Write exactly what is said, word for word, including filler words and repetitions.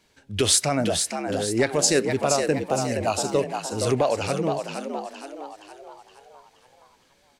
dostaneme. dostaneme. Jak vlastně jak vypadá vlastně, ten poměr? Dá se to zhruba odhadnout?